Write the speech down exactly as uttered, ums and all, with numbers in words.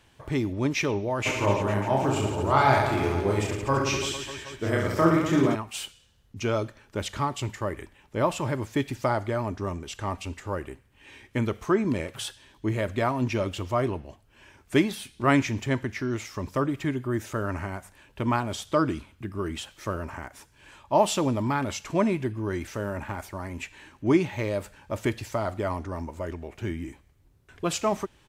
P windshield wash program offers a variety of ways to purchase. They have a thirty-two ounce jug that's concentrated. They also have a fifty-five gallon drum that's concentrated. In the premix, we have gallon jugs available. These range in temperatures from thirty-two degrees Fahrenheit to minus thirty degrees Fahrenheit. Also in the minus twenty degree Fahrenheit range, we have a fifty-five gallon drum available to you. Let's don't forget